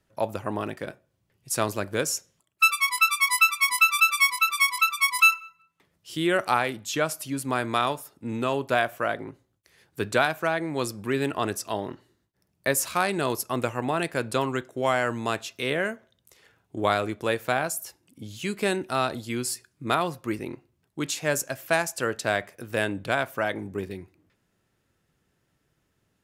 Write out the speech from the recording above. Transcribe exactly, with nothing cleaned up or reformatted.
of the harmonica. It sounds like this. Here I just use my mouth, no diaphragm. The diaphragm was breathing on its own. As high notes on the harmonica don't require much air while you play fast, you can uh, use mouth breathing, which has a faster attack than diaphragm breathing.